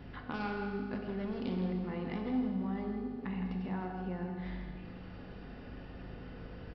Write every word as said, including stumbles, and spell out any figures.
Um, okay, let me end with mine. I think one I have to get out of here.